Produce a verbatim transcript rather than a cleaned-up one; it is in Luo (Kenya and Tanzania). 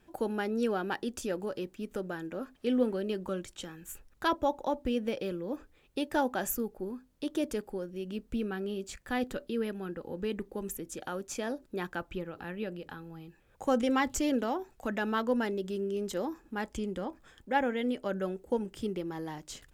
Kuom manyiwa ma itiyogo e pitho bando iluongo ni gold chance. Kapok opidhe e lowo, ikawo kasuku, ikete kodhi gi pi mang'ich kaeto iwe mondo obed kuom seche auchiel nyaka piero ariyo gi ang'wen. Kodhi matindo koda mago manigi ng'injo matindo dwarore ni odong kuom kinde malach.